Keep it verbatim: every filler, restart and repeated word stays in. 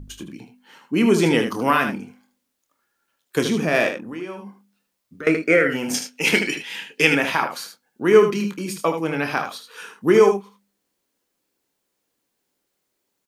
to be. We was in there grinding because you had real Bay Areans in, in the house, real deep East Oakland in the house, real